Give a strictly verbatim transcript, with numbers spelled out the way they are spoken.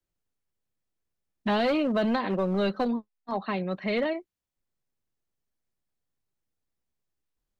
Đấy, vấn nạn của người không học hành nó thế đấy.